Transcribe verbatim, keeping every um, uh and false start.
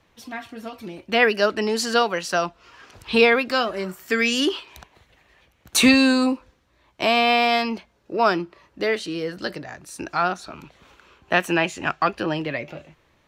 Smash Bros. Ultimate. There we go. The news is over. So, here we go. In three, two, and one. There she is. Look at that. It's awesome. That's a nice Octoling that I put.